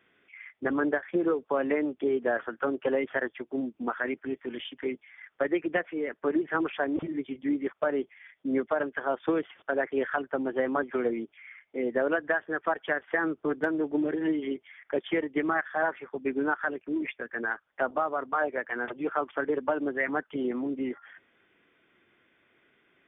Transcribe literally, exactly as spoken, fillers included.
د مندخیل او پالین کې د سلطان کلای سره چې کوم مخالف پولیس ولشي کوي په دې کې داسې پولیس هم شامل دي چې دوی د خپل نیوفارم څخه سوچ په دغه خلک مزاحمت جوړوي دولت داس نفر چارسیان په دندو ګمارلي کچیر دماغ خراب شي خو بګونه خلک وښته کنه تبا برباد کنه دوی خلک سره ډیر بل مزاحمت کوي مونږ دي